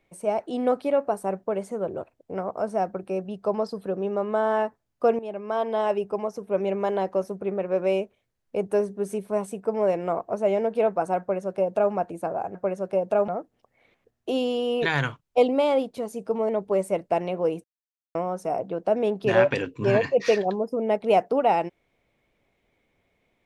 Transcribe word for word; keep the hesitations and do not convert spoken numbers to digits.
sea, y no quiero pasar por ese dolor, ¿no? O sea, porque vi cómo sufrió mi mamá con mi hermana, vi cómo sufrió mi hermana con su primer bebé, entonces pues sí fue así como de no, o sea, yo no quiero pasar por eso, quedé traumatizada, ¿no? Por eso quedé traumada, ¿no? Y Claro. él me ha dicho así como de no puede ser tan egoísta, ¿no? O sea, yo también quiero, Nada, pero quiero que tengamos una criatura, ¿no?